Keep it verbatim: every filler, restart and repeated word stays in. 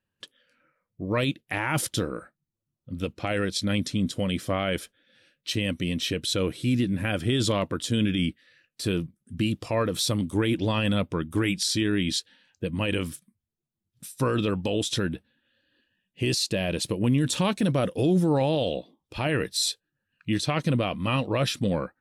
right after the Pirates' nineteen twenty-five championship, so he didn't have his opportunity to be part of some great lineup or great series that might have further bolstered his status. But when you're talking about overall Pirates, you're talking about Mount Rushmore